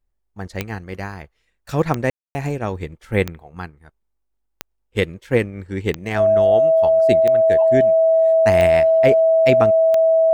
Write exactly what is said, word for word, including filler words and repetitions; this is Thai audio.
มันใช้งานไม่ได้เขาทำได้แค่ให้เราเห็นเทรนด์ของมันครับเห็นเทรนด์คือเห็นแนวโน้มของสิ่งที่มันเกิดขึ้นแต่ไอ้ไอ้บาง